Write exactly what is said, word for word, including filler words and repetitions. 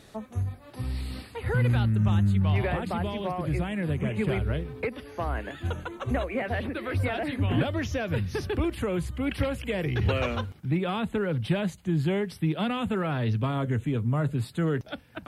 I heard about the bocce ball. You guys, bocce, bocce ball, ball was the designer is, that got shot, right? It's fun. No, yeah, that's the Versace yeah, ball. Number seven, Sputros, Sputros Getty. Hello. The author of Just Desserts, the unauthorized biography of Martha Stewart.